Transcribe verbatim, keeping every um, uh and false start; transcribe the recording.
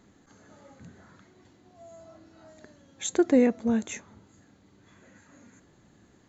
что то я плачу